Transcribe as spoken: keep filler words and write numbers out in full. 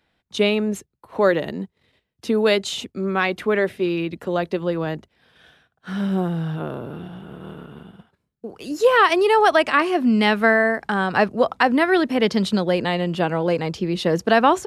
James Corden, to which my Twitter feed collectively went, yeah, and you know what? Like, I have never, um, I've well, I've never really paid attention to late night in general, late night T V shows. But I've also